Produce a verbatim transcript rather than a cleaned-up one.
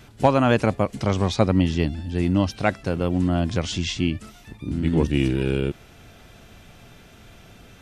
poden haver tra transversat a més gent. És a dir, no es tracta d'un exercici... I què vols dir?